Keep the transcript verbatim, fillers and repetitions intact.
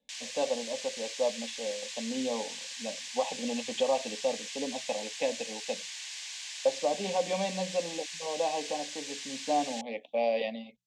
السالفة للأسف لأسباب مش فنية، وواحد من الانفجارات اللي صار بالفيلم أثر على الكادر وكذا. بس بعديها بيومين نزّل إنه لا هي كانت كذبة نيسان وهيك، فيعني